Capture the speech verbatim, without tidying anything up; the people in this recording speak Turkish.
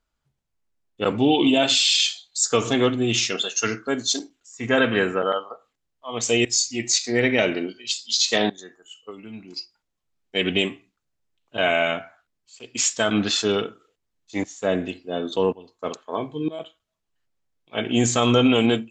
Ya bu yaş skalasına göre değişiyor. Mesela çocuklar için sigara bile zararlı. Ama mesela yetiş- yetişkinlere geldiğimizde işte işkencedir, ölümdür, ne bileyim eee, işte istem dışı cinsellikler, zorbalıklar falan bunlar hani insanların önüne